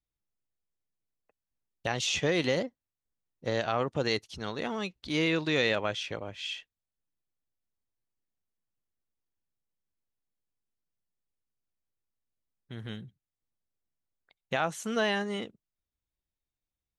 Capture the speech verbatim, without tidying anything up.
Yani şöyle e, Avrupa'da etkin oluyor ama yayılıyor yavaş yavaş. Hı hı. Ya aslında yani